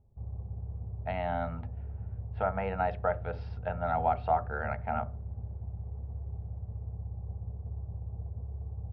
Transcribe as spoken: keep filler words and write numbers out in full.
And so I made a nice breakfast, and then I watched soccer, and I kind of